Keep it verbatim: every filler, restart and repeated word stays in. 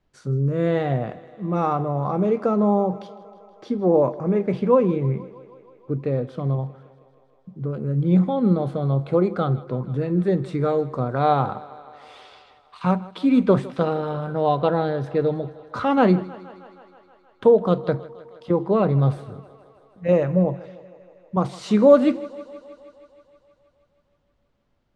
ですね。まあ、あの、アメリカのき規模、アメリカ広いくて、その、ど日本のその距離感と全然違うから、はっきりとしたのはわからないですけども、かなり遠かった記憶はあります。で、もう、まあ、よん、ごじ、